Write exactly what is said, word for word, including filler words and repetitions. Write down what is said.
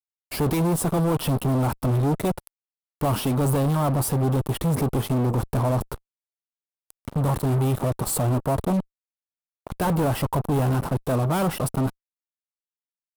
Sötét éjszaka volt, senki nem látta meg őket. Plansé gazdája nyalába szegődött és tíz lépésig mögötte haladt. D'Artagnan végighaladt a Szajna parton. A tárgyalások kapuján áthagyta el a város, aztán